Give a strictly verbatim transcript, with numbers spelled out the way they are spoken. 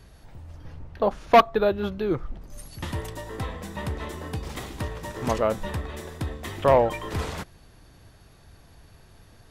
The fuck did I just do? Oh my god. Bro.